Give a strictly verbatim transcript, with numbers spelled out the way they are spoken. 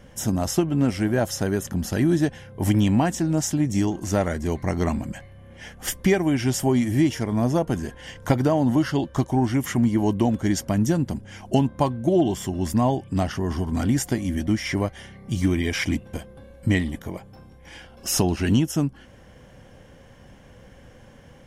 особенно живя в Советском Союзе, внимательно следил за радиопрограммами. В первый же свой вечер на Западе, когда он вышел к окружившим его дом корреспондентам, он по голосу узнал нашего журналиста и ведущего Юрия Шлиппе, Мельникова. Солженицын